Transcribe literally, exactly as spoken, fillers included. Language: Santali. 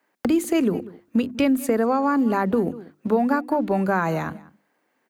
ᱟᱹᱨᱤᱥᱮᱞᱩ ᱢᱤᱫᱴᱮᱱ ᱥᱮᱨᱣᱟᱣᱟᱱ ᱞᱟᱹᱰᱩ ᱵᱚᱸᱜᱟ ᱠᱚ ᱵᱚᱸᱜᱟ ᱟᱭᱟ ᱾